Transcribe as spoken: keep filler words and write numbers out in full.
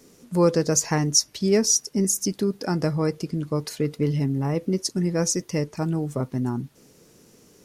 wurde das Heinz-Piest-Institut an der heutigen Gottfried-Wilhelm-Leibniz-Universität Hannover benannt.